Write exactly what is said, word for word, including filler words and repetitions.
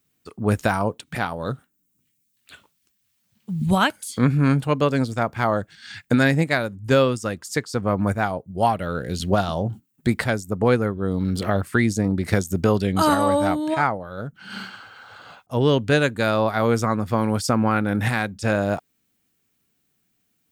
without power. What? Mm-hmm. twelve buildings without power. And then I think out of those, like six of them without water as well, because the boiler rooms are freezing because the buildings oh. are without power. A little bit ago, I was on the phone with someone and had to